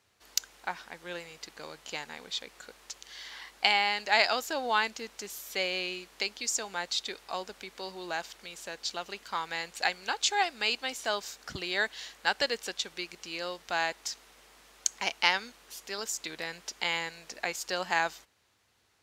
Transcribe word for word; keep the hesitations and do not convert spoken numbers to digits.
Ah, I really need to go again. I wish I could. And I also wanted to say thank you so much to all the people who left me such lovely comments. I'm not sure I made myself clear, not that it's such a big deal, but I am still a student and I still have